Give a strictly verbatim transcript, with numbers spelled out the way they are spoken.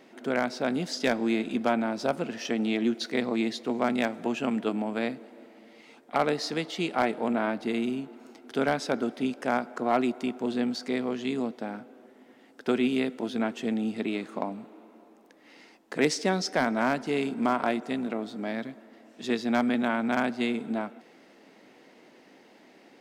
ktorá sa nevzťahuje iba na završenie ľudského jestvovania v Božom domove, ale svedčí aj o nádeji, ktorá sa dotýka kvality pozemského života, ktorý je poznačený hriechom. Kresťanská nádej má aj ten rozmer, že znamená nádej na